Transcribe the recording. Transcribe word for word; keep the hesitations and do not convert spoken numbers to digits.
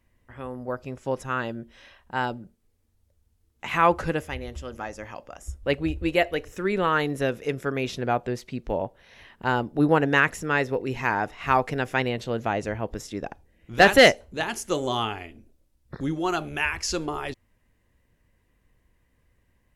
home working full time. Um, how could a financial advisor help us? Like we, we get like three lines of information about those people. Um, we want to maximize what we have. How can a financial advisor help us do that? That's, that's it. That's the line. We want to maximize